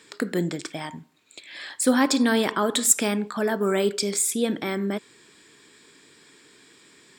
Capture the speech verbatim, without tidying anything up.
gebündelt werden. So hat die neue Autoscan Collaborative C M M